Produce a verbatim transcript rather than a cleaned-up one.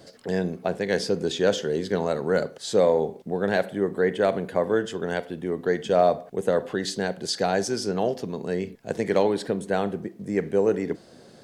And I think I said this yesterday, he's going to let it rip. So we're going to have to do a great job in coverage. We're going to have to do a great job with our pre-snap disguises. And ultimately, I think it always comes down to the ability to